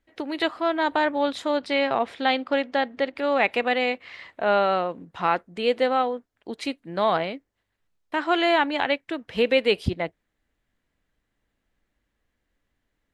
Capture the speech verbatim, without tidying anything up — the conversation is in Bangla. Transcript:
তুমি যখন আবার বলছো যে অফলাইন খরিদ্দারদেরকেও একেবারে আহ, ভাত দিয়ে দেওয়া উ- উচিত নয়, তাহলে আমি আরেকটু ভেবে দেখি না।